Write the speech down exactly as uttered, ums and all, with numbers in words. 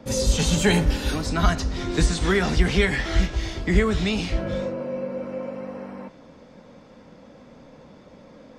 This is just a dream. No, it's not. This is real. You're here. You're here with me.